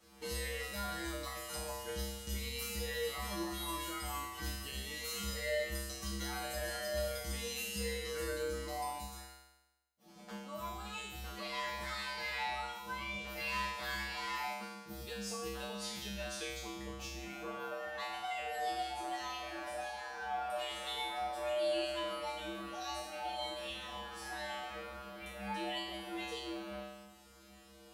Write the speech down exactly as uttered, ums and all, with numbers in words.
Inside L C Gymnastics with Coach Steve Brown.